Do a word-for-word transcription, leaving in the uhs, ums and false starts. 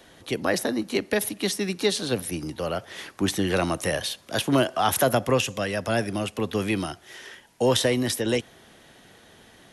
Και μάλιστα και πέφτει και στη δική σας ευθύνη τώρα που είστε γραμματέας. Ας πούμε αυτά τα πρόσωπα, για παράδειγμα, ως πρώτο βήμα, όσα είναι στελέχη.